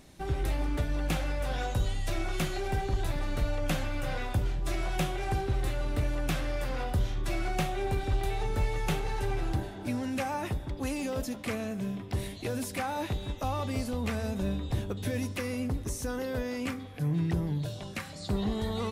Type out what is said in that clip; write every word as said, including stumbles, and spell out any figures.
You and I, we go together. You're the sky, I'll be the weather. A pretty thing, the sun and rain.